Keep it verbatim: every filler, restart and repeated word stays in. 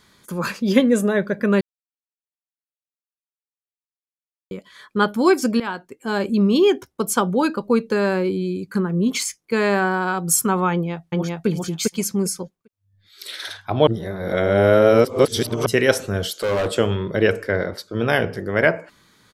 Я не знаю, как иначе. На твой взгляд, э, имеет под собой какое-то и экономическое обоснование, может, политический смысл? А может, э, очень интересное, что о чем редко вспоминают и говорят.